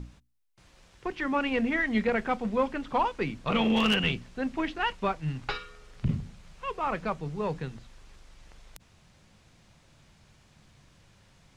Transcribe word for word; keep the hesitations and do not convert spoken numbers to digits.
Put your money in here and you get a cup of Wilkins coffee. I don't want any. Then push that button. How about a cup of Wilkins?